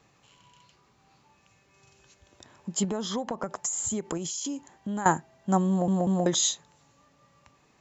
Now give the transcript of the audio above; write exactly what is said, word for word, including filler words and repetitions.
у тебя жопа как все поищи на нам больше